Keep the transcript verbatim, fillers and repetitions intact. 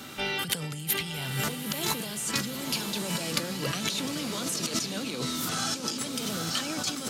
with the Leave P M. When you bank with us, you'll encounter a banker who actually wants to get to know you. You'll even get an entire team of